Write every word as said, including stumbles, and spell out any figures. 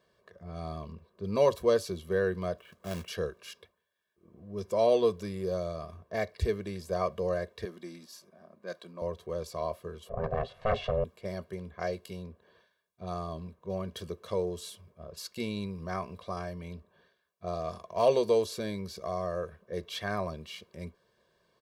Um, the Northwest is very much unchurched. With all of the uh, activities, the outdoor activities uh, that the Northwest offers, whether it's fishing, camping, hiking, um, going to the coast, uh, skiing, mountain climbing, uh, all of those things are a challenge. And